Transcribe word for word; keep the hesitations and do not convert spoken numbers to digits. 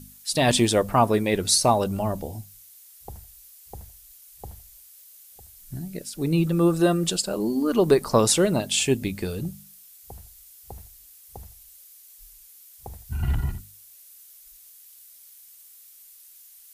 Statues are probably made of solid marble. I guess we need to move them just a little bit closer, and that should be good.